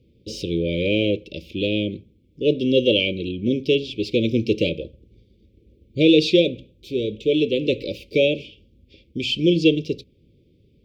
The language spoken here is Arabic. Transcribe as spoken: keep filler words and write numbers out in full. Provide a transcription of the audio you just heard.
روايات، أفلام، بغض النظر عن المنتج، بس أنا كنت أتابع. هاي الأشياء بتولد عندك أفكار مش ملزم أنت